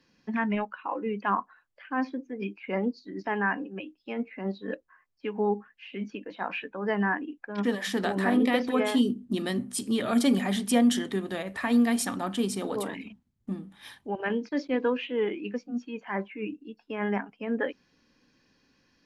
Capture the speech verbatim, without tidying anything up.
他没有考虑到他是自己全职在那里，每天全职几乎十几个小时都在那里，跟是的，是的，我他应该多们这些替你们，你而且你还是兼职，对不对？他应该想到这些，我觉得，对嗯。我们这些都是一个星期才去一天两天的